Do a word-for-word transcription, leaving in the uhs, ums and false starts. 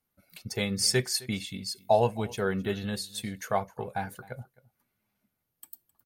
contains six species, all of which are indigenous to tropical Africa.